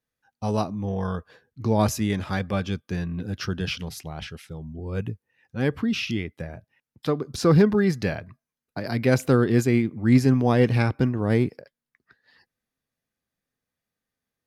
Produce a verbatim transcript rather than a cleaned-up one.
a lot more glossy and high budget than a traditional slasher film would. And I appreciate that. So, so Hembury's dead. I, I guess there is a reason why it happened, right?